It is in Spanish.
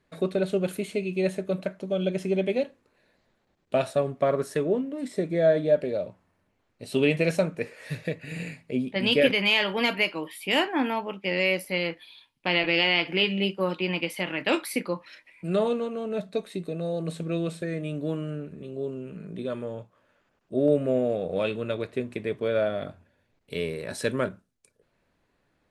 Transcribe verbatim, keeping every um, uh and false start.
justo la superficie que quiere hacer contacto con la que se quiere pegar. Pasa un par de segundos y se queda ya pegado. Es súper interesante. Y, y ¿Tenéis que queda- tener alguna precaución o no? Porque debe ser, para pegar acrílico tiene que ser retóxico. No, no, no, no es tóxico, no, no se produce ningún, ningún, digamos, humo o alguna cuestión que te pueda eh, hacer mal.